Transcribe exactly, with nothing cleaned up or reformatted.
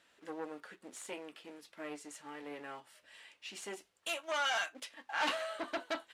the woman couldn't sing Kim's praises highly enough. She says, "It worked!"